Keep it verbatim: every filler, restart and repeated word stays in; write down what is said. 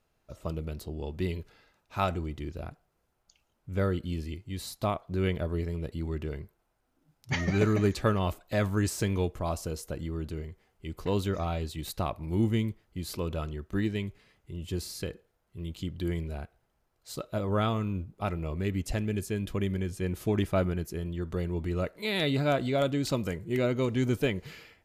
fundamental well-being. How do we do that? Very easy. You stop doing everything that you were doing. You literally turn off every single process that you were doing. You close your eyes, you stop moving, you slow down your breathing, and you just sit and you keep doing that. So around, I don't know, maybe ten minutes in, twenty minutes in, forty-five minutes in, your brain will be like, yeah, you got, you got to do something. You got to go do the thing.